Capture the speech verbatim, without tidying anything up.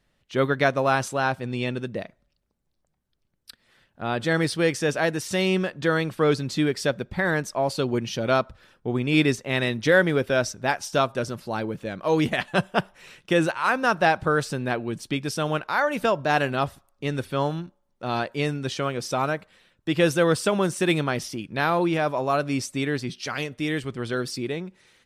Joker got the last laugh in the end of the day. Uh, Jeremy Swig says, I had the same during Frozen two, except the parents also wouldn't shut up. What we need is Anna and Jeremy with us. That stuff doesn't fly with them. Oh, yeah. Because I'm not that person that would speak to someone. I already felt bad enough in the film, uh, in the showing of Sonic, because there was someone sitting in my seat. Now we have a lot of these theaters, these giant theaters with reserved seating.